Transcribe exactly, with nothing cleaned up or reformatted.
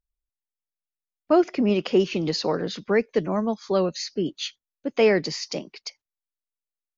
Both communication disorders break the normal flow of speech, but they are distinct.